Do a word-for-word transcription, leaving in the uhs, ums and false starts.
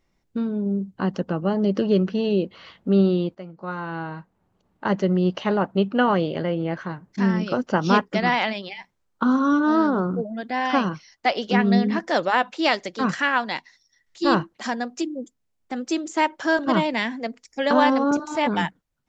อืมอาจจะแบบว่าในตู้เย็นพี่มีแตงกวาอาจจะมีแครอทนิดหน่อยอะไรอย่างเงี้ยค่ะอืใช่มก็สามารถทเห็ดก็ได้อะไรเงี้ยำอ๋อเออมาปรุงแล้วได้ค่ะแต่อีกอืมอย่างหนึ่งถ้าเกิดว่าพี่อยากจะกินข้าค่ะวเนี่ยพี่ค่ะทำน้ำจิ้มน้ำจิ้มแซ่บเพิ่มก็ค่ะได้นะน้ำเขาเรียอ๋กว่าน้ำจิ้มอแซ่บอ่ะ